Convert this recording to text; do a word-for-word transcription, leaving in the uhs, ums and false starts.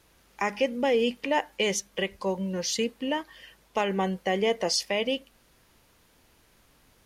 Aquest vehicle és recognoscible pel mantellet esfèric.